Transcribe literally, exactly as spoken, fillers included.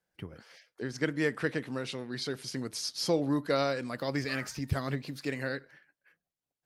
to it. There's going to be a cricket commercial resurfacing with Sol Ruka and like all these N X T talent who keeps getting hurt.